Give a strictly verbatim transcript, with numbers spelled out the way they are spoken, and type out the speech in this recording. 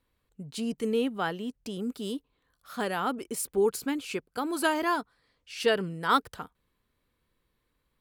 جیتنے والی ٹیم کی خراب اسپورٹس مین شپ کا مظاہرہ شرمناک تھا۔